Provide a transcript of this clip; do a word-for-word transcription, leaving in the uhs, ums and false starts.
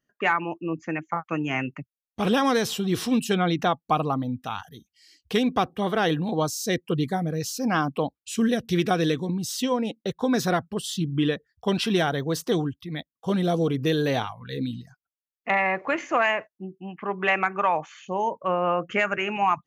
sappiamo non se ne è fatto niente. Parliamo adesso di funzionalità parlamentari. Che impatto avrà il nuovo assetto di Camera e Senato sulle attività delle commissioni e come sarà possibile conciliare queste ultime con i lavori delle aule, Emilia? Eh, questo è un, un problema grosso eh, che avremo a